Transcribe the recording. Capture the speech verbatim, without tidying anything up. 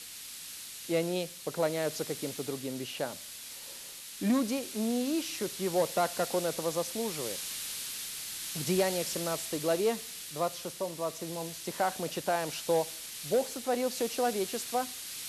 И они поклоняются каким-то другим вещам. Люди не ищут Его так, как Он этого заслуживает. В Деяниях семнадцатой главе, двадцать шестом — двадцать седьмом стихах мы читаем, что Бог сотворил все человечество